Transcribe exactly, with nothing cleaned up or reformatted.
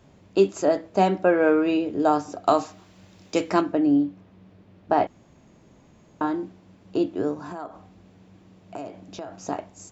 It's a temporary loss of the company, but it will help at job sites.